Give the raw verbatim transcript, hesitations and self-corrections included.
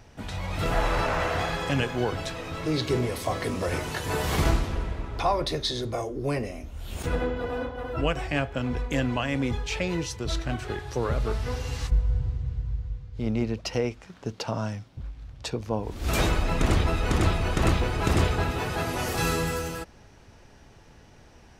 And it worked. Please give me a fucking break. Politics is about winning. What happened in Miami changed this country forever. You need to take the time to vote.